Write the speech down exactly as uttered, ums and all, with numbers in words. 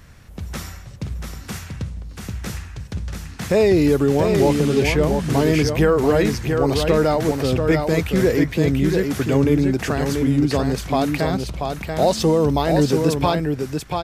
Hey everyone, hey welcome everyone. to the show. Welcome My name is Garrett Wright. I want to start out with a big thank you to A P M Music for donating the tracks we use on this podcast. Also a reminder that this podcast